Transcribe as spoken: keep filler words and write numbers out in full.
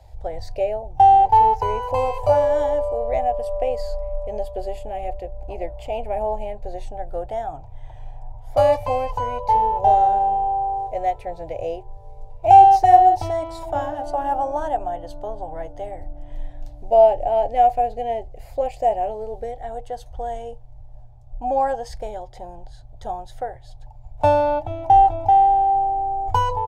Play a scale. One, two, three, four, five. We ran out of space in this position. I have to either change my whole hand position or go down. Five, four, three, two, one. And that turns into eight. Eight, seven, six, five. So I have a lot at my disposal right there. But uh, now if I was going to flush that out a little bit, I would just play more of the scale tunes, tones first.